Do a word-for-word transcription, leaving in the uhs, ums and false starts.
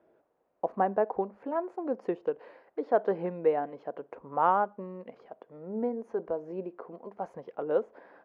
auf meinem Balkon Pflanzen gezüchtet. Ich hatte Himbeeren, ich hatte Tomaten, ich hatte Minze, Basilikum und was nicht alles.